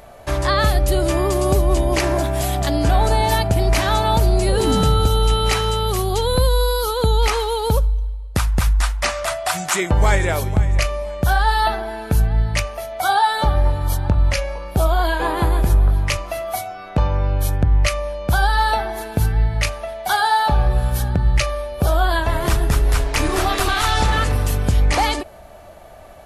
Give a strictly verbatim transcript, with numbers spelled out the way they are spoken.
I do. I know that I can count on you. D J Whiteout.